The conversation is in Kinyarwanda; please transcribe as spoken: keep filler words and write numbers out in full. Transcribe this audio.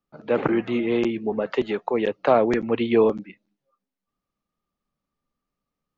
W D A mu mategeko yatawe muri yombi